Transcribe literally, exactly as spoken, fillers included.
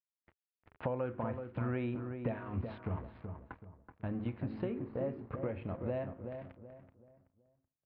followed by three down strums. And you can see there's the progression up there.